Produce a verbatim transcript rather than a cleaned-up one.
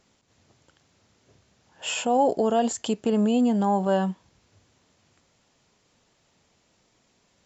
шоу уральские пельмени новое